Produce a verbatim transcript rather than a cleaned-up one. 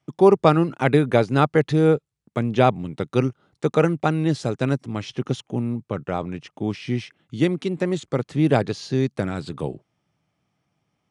کوٚر پنُن اَڈٕ غزنا پٮ۪ٹھٕ پنجاب منتقل تہٕ کٔرٕن پنٕنہِ سلطنت مشرقس کُن بڑراونٕچ کوٗشش، ییٚمہِ کِنۍ تٔمِس پرتھوی راجس سۭتۍ تناضہٕ گوٚو۔